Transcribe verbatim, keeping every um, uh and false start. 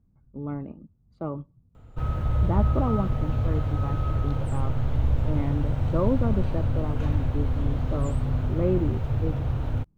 learning. So that's what I want to encourage you guys to think about. And those are the steps that I want to give you. So ladies, if